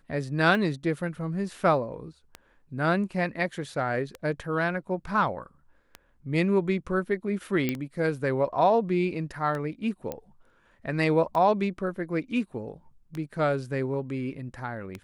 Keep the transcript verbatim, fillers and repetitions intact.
As none is different from his fellows, none can exercise a tyrannical power. Men will be perfectly free because they will all be entirely equal, and they will all be perfectly equal because they will be entirely